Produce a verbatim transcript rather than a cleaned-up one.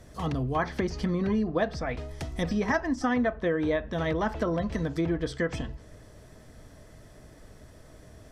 on the Watchface community website. And if you haven't signed up there yet, then I left a link in the video description.